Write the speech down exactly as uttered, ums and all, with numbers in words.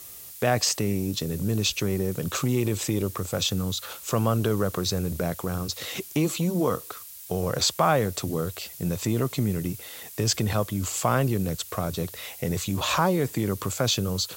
backstage and administrative and creative theater professionals from underrepresented backgrounds. If you work or aspire to work in the theater community, this can help you find your next project. And if you hire theater professionals